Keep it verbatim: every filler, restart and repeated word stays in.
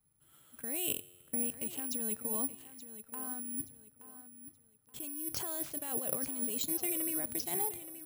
Great, great. It sounds really cool. Um, can you tell us about what organizations are going to be represented?